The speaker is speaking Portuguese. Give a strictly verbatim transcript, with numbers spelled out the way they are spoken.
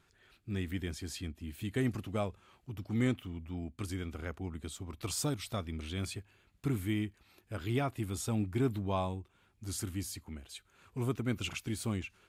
na evidência científica. Em Portugal, o documento do Presidente da República sobre o terceiro estado de emergência prevê a reativação gradual de serviços e comércio. O levantamento das restrições